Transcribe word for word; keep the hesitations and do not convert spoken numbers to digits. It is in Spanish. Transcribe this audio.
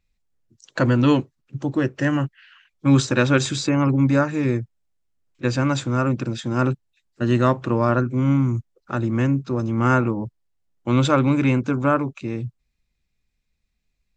Cambiando un poco de tema, me gustaría saber si usted en algún viaje, ya sea nacional o internacional, ha llegado a probar algún alimento, animal o, o no sé, algún ingrediente raro que,